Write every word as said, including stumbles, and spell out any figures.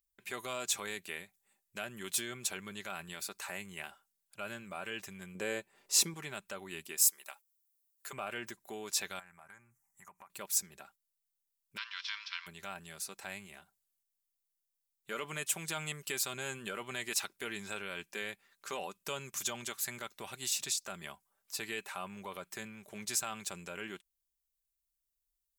대표가 저에게 난 요즘 젊은이가 아니어서 다행이야 라는 말을 듣는데 신불이 났다고 얘기했습니다. 그 말을 듣고 제가 할 말은 이것밖에 없습니다. 난 요즘 젊은이가 아니어서 다행이야. 여러분의 총장님께서는 여러분에게 작별 인사를 할 때 그 어떤 부정적 생각도 하기 싫으시다며 제게 다음과 같은 공지사항 전달을 요청합니다.